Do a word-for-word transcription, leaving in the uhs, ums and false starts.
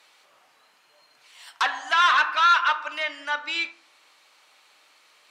अल्लाह का अपने नबी